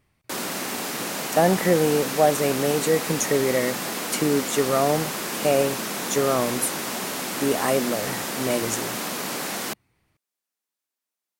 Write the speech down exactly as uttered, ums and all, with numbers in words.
Dunkerley was a major contributor to Jerome K. Jerome's "The Idler" magazine.